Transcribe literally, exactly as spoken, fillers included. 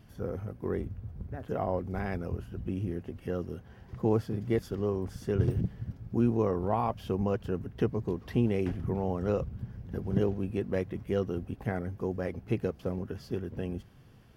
It's a, a great That's to all nine of us to be here together. Of course, it gets a little silly. We were robbed so much of a typical teenage growing up that whenever we get back together, we kind of go back and pick up some of the silly things.